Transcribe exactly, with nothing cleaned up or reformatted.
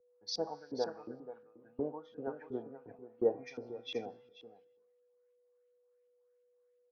une cinquantaine d'albums, de nombreuses couvertures de livres et affiches originales.